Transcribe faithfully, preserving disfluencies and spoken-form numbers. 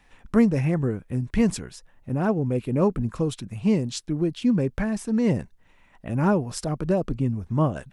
Bring the hammer and pincers, and I will make an opening close to the hinge through which you may pass them in, and I will stop it up again with mud.